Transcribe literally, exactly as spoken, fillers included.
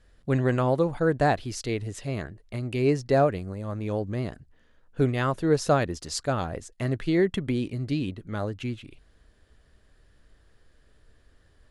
When Ronaldo heard that, he stayed his hand and gazed doubtingly on the old man, who now threw aside his disguise and appeared to be indeed Malagigi.